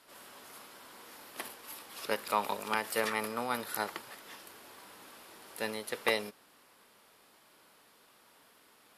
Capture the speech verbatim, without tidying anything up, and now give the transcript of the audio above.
เปิดกล่องออกมาเจอแมนนวลครับตัวนี้จะเป็น